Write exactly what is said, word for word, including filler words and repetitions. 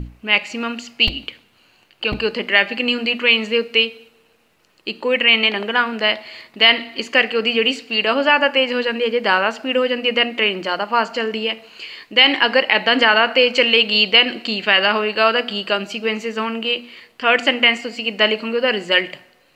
Maximum speed क्योंकि उत्थे traffic नहीं होंदी ट्रेन के उत्ते इक्को ही ट्रेन ने लंघना होंदा है। दैन इस करके उहदी जिहड़ी स्पीड है वो ज़्यादा तेज़ हो जाती है। जे ज़्यादा स्पीड हो जाती है दैन ट्रेन ज़्यादा फास्ट चलती है। दैन अगर ऐदा ज़्यादा तेज़ चलेगी दैन की फायदा होएगा, उहदा की कॉन्सीक्वेंसिस होणगे। थर्ड सेंटेंस तुसीं किद्दां लिखोगे, उहदा रिजल्ट